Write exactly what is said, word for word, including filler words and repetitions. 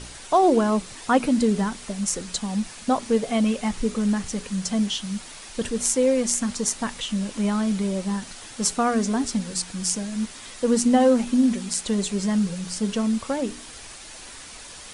"Oh, well, I can do that then," said Tom, not with any epigrammatic intention, but with serious satisfaction at the idea that, as far as Latin was concerned, there was no hindrance to his resembling Sir John Craik.